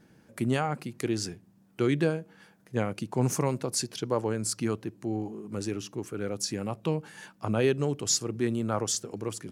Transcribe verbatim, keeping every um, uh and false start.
k nějaký krizi dojde, k nějaký konfrontaci třeba vojenského typu mezi Ruskou federací a NATO a najednou to svrbění naroste obrovským